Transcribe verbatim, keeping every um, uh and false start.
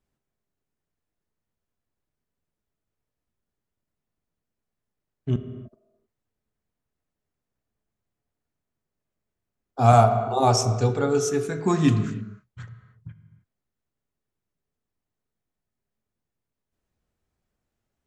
Ah, nossa, então para você foi corrido.